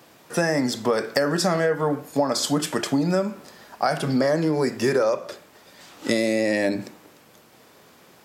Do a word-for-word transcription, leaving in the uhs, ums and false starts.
things, but every time I ever want to switch between them, I have to manually get up and